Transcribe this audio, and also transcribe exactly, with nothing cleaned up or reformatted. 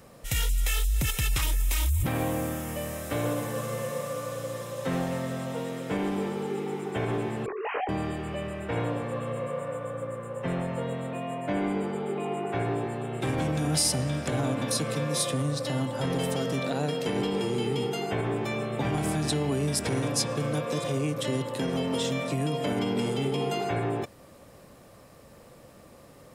Sundown, I'm stuck in this strange town. How the fuck did I get here? All my friends are wasted, sipping up that hatred. Girl, I'm wishing you were near.